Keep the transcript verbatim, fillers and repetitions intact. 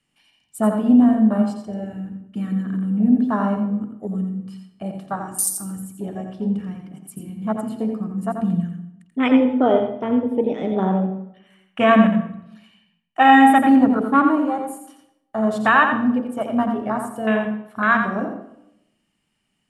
Sabine möchte gerne anonym bleiben und etwas aus ihrer Kindheit erzählen. Herzlich willkommen, Sabine. Hi Nicole, danke für die Einladung. Gerne. Äh, Sabine, bevor wir jetzt äh, starten, gibt es ja immer die erste Frage.